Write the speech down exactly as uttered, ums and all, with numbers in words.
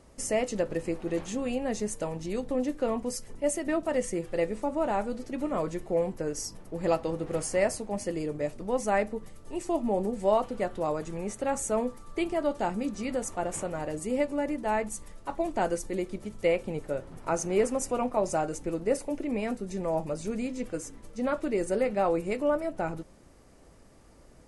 sete da Prefeitura de Juí, na gestão de Hilton de Campos, recebeu o parecer prévio favorável do Tribunal de Contas. O relator do processo, o conselheiro Humberto Bozaipo, informou no voto que a atual administração tem que adotar medidas para sanar as irregularidades apontadas pela equipe técnica. As mesmas foram causadas pelo descumprimento de normas jurídicas de natureza legal e regulamentar do